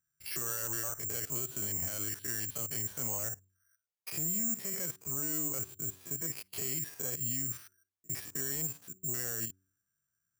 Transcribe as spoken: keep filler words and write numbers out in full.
Sure, every architect listening has experienced something similar. Can you take us through a specific case that you've experienced where